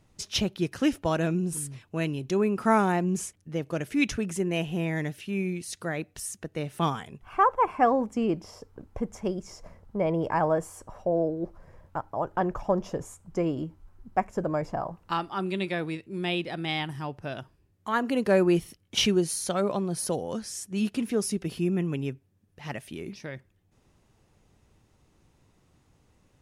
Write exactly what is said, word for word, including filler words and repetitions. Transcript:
check your cliff bottoms mm. when you're doing crimes. They've got a few twigs in their hair and a few scrapes, but they're fine. How the hell did petite Nanny Alice haul uh, unconscious Dee back to the motel? Um, I'm going to go with made a man help her. I'm going to go with she was so on the sauce that you can feel superhuman when you've had a few. True.